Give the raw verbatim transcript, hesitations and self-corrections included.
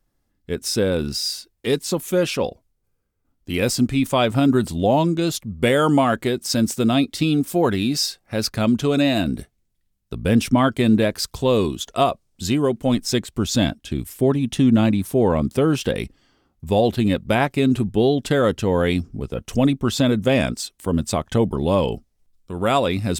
It says, it's official. The S and P five hundred's longest bear market since the nineteen forties has come to an end. The benchmark index closed up zero point six percent to forty-two ninety-four on Thursday, vaulting it back into bull territory with a twenty percent advance from its October low. The rally has